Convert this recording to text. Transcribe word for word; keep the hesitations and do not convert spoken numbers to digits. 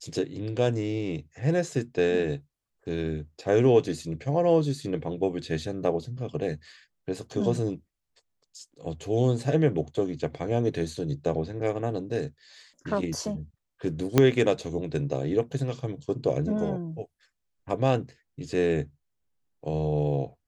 진짜 인간이 해냈을 때 그 자유로워질 수 있는 평화로워질 수 있는 방법을 제시한다고 생각을 해. 그래서 응, 그것은 어, 좋은 삶의 목적이자 방향이 될 수는 있다고 생각은 하는데 이게 이제 그렇지. 그 누구에게나 적용된다 이렇게 생각하면 그건 또 아닌 것 음, 같고 다만 이제 어